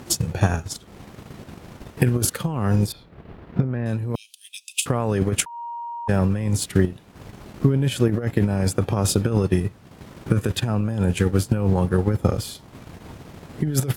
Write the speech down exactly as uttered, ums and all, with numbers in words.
in the past. It was Carnes, the man who operated the trolley which down Main Street, who initially recognized the possibility that the town manager was no longer with us. He was the